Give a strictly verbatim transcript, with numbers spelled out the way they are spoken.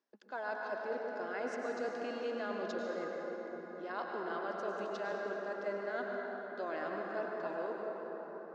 काळा खातीर कांयच बचत केल्ली ना म्हजे कडेन. ह्या उणावाचो विचार करतां तेन्ना दोळ्यां मुखार काळोख